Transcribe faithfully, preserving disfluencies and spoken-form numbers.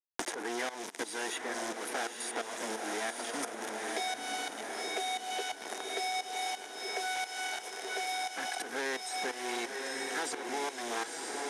to the young position without stopping the action. Activates the hazard warning light.